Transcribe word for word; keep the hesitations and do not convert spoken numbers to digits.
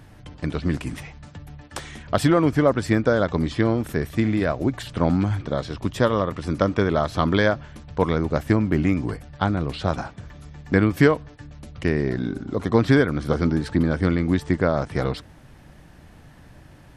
en dos mil quince. Así lo anunció la presidenta de la Comisión, Cecilia Wikström, tras escuchar a la representante de la Asamblea por la Educación Bilingüe, Ana Losada. Denunció que lo que considera una situación de discriminación lingüística hacia los